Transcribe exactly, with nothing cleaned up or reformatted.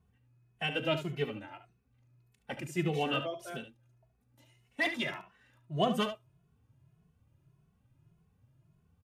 and the ducks would give him that. I could see the one sure up spin. Heck yeah! One's up.